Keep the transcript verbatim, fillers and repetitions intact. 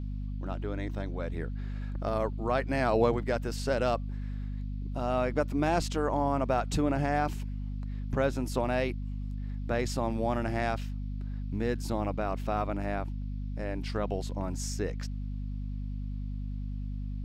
We're not doing anything wet here. Uh, right now, well, we've got this set up. Uh, we've got the master on about two and a half, presence on eight, bass on one and a half, mids on about five and a half, and trebles on six.